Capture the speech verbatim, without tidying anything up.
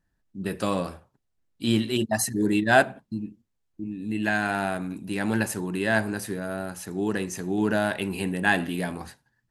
de todo. Y, y la seguridad, y y la, digamos, la seguridad es una ciudad segura, insegura, en general, digamos.